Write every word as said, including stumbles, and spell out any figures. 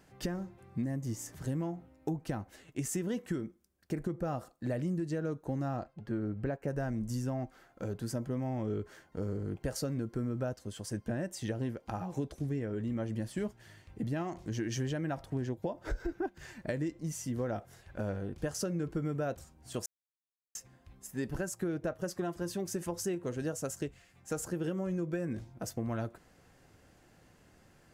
qu'un indice, vraiment aucun. Et c'est vrai que quelque part, la ligne de dialogue qu'on a de Black Adam disant euh, tout simplement euh, euh, personne ne peut me battre sur cette planète, si j'arrive à retrouver euh, l'image bien sûr, eh bien, je, je vais jamais la retrouver je crois, elle est ici, voilà. Euh, personne ne peut me battre sur cette planète, presque, t'as presque l'impression que c'est forcé, quoi. Je veux dire, ça serait, ça serait vraiment une aubaine à ce moment-là.